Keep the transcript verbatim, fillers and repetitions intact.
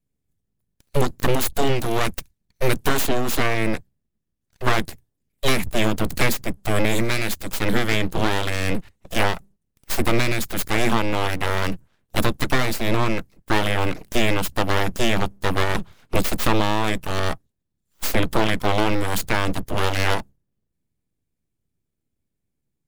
Mutta musta tuntuu, että, että tosi usein vaikka lehtijutut keskittyy niihin menestyksen hyviin puoliin ja sitä menestystä ihannoidaan. Ja totta kai siinä on paljon kiinnostavaa ja kiihottavaa, mutta sitten samaan aikaan sillä polikolla on myös kääntöpuolia.